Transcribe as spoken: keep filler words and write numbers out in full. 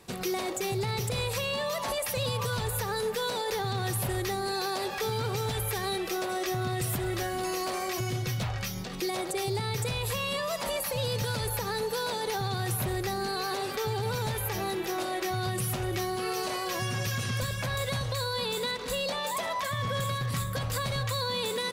लाजे लाजे हे उठिसी गो सांगोर सुना गो सांगोर सुना लाजे लाजे हे उठिसी गो सांगोर सुना गो सांगोर सुना कथार बोए ना थिला चका गुना कथार बोए ना